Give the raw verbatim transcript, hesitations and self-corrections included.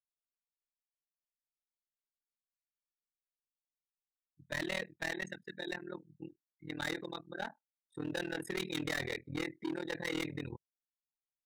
पहले पहले सबसे पहले हम लोग हुमायूं का मकबरा, सुंदर नर्सरी, इंडिया गेट, ये तीनों जगह एक दिन हुआ।